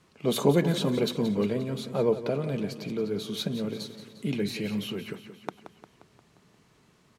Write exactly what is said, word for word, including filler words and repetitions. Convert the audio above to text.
Los jóvenes hombres congoleños adoptaron el estilo de sus señores y lo hicieron suyo.